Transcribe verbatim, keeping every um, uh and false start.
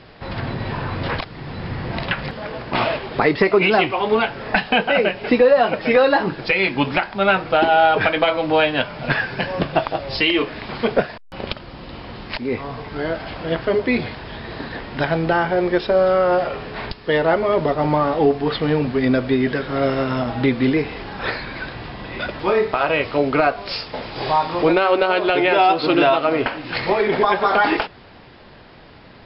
five seconds lang. Isip ako muna. Hey, sigaw lang, sigaw lang. Sige, good luck na lang sa panibagong buhay niya. See you. Sige. Oh, F M P, dahan-dahan ka sa pera mo, baka maubos mo yung binabida ka bibili. Boy, pare, congrats. Una-unahan lang yan, susunod na kami. Boy, paparay.